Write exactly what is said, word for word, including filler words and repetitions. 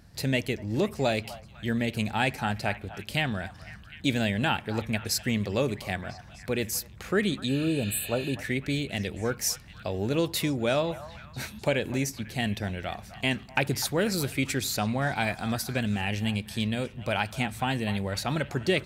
to make it look like you're making eye contact with the camera, even though you're not. You're looking at the screen below the camera. But it's pretty eerie and slightly creepy, and it works a little too well, but at least you can turn it off. And I could swear this is a feature somewhere. I, I must have been imagining a keynote, but I can't find it anywhere. So I'm going to predict